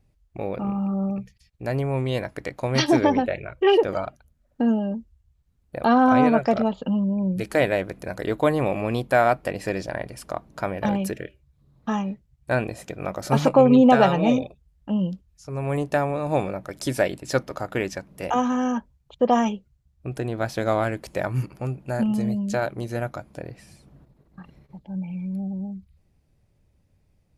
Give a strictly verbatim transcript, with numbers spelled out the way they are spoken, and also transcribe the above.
もうあ何も見えなくて米粒みあ。たいな人が、うん。でああいうあ、なんかわかります。うんうん。でかいライブってなんか横にもモニターあったりするじゃないですか。カメラはい。映る。はい。なんですけど、なんかそあそこを見のモニながらね。ターも、うん。そのモニターの方もなんか機材でちょっと隠れちゃって、ああ、辛い。本当に場所が悪くて、あん、ほんなうめっちん。ゃ見づらかったです。なるほどね。